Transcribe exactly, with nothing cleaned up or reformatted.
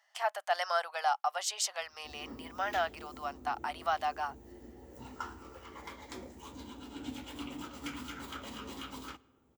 ಖ್ಯಾತ ತಲೆಮಾರುಗಳ ಅವಶೇಷಗಳ ಮೇಲೆ ನಿರ್ಮಾಣ ಆಗಿರೋದು ಅಂತ ಅರಿವಾದಾಗ